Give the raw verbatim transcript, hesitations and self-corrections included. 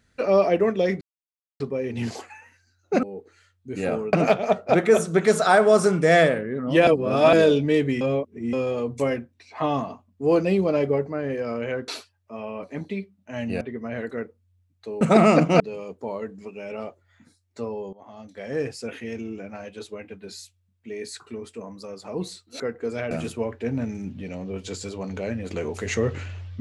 uh, I don't like Dubai anymore. oh, before yeah. because because I wasn't there, you know. Yeah, well, maybe. Uh, uh, but huh, wo nahi when I got my uh, hair uh, empty and yeah. had to get my hair cut. So the pod vagera. So वहाँ गए Sarkhel, and I just went to this place close to Hamza's house because I had yeah. just walked in, and you know there was just this one guy, and he's like, okay, sure.